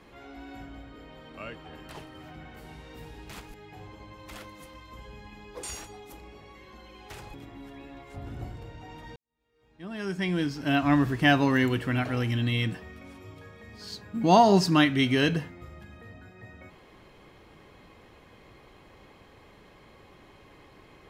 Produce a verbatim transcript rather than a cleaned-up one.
Okay. The only other thing was uh, armor for cavalry, which we're not really going to need. Walls might be good.